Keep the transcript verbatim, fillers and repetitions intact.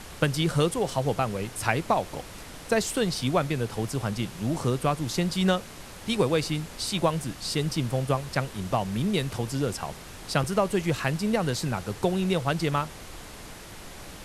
本集合作好伙伴为财报狗，在瞬息万变的投资环境，如何抓住先机呢？低轨卫星、矽光子、先进封装将引爆明年投资热潮。想知道最具含金量的是哪个供应链环节吗？